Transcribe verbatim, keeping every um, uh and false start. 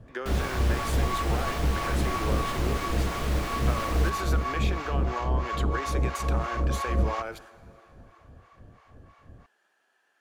goes in and makes things right because he loves movies. Uh, this is a mission gone wrong. It's a race against time to save lives.